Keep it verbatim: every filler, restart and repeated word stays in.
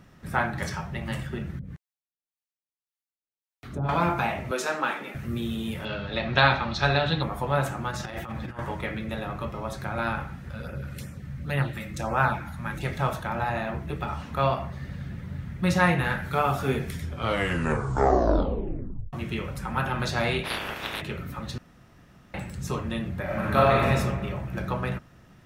สั้นกระชับได้ง่ายขึ้น Java แปดเวอร์ชันใหม่เนี่ยมีเอ่อ Lambda ฟังก์ชันแล้วซึ่งก็หมายความว่าสามารถใช้ Functional Programming ได้แล้วก็แปลว่า Scala เอ่อไม่จำเป็น Java มาเทียบเท่า Scala แล้วหรือเปล่าก็ไม่ใช่นะก็คือมีประโยชน์สามารถทำมาใช้เกี่ยวกับฟังก์ชันส่วนหนึ่งแต่มันก็เป็นแค่ส่วนเดียวแล้วก็ไม่